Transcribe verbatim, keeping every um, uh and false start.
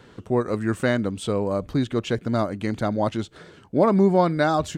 support of your fandom. So uh, please go check them out at Game Time Watches. Want to move on now to